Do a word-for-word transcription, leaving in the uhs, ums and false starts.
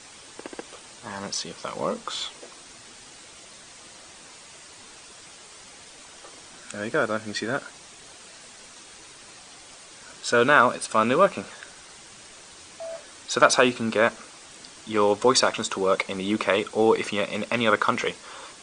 And let's see if that works. There we go, I don't know if you can see that. So now it's finally working. So that's how you can get your voice actions to work in the U K, or if you're in any other country.